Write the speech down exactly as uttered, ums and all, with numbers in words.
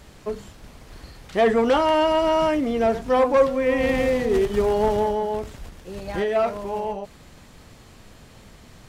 Ejunai minas proborguillos, e a